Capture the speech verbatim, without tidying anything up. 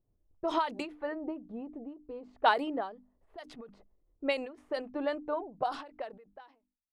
ਤੁਹਾਡੀ ਫ਼ਿਲਮ ਦੇ ਗੀਤ ਦੀ ਪੇਸ਼ਕਾਰੀ ਨਾਲ ਸੱਚਮੁੱਚ ਮੈਨੂੰ ਸੰਤੁਲਨ ਤੋਂ ਬਾਹਰ ਕਰ ਦਿੱਤਾ ਹੈ।